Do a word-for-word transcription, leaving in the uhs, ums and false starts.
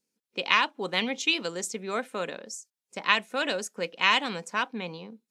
The app will then retrieve a list of your photos. To add photos, click Add on the top menu.